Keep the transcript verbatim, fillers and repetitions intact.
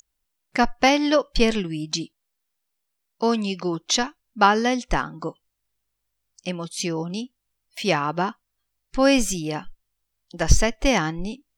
Cappello Pierluigi. Ogni goccia balla il tango. Emozioni, fiaba, poesia. Da sette anni